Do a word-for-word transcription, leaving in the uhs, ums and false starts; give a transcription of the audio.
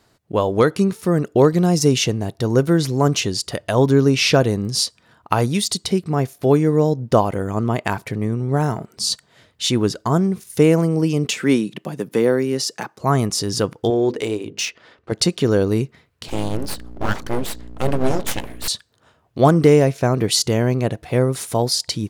While working for an organization that delivers lunches to elderly shut-ins, I used to take my four-year-old daughter on my afternoon rounds. She was unfailingly intrigued by the various appliances of old age, particularly canes, walkers, and wheelchairs. One day I found her staring at a pair of false teeth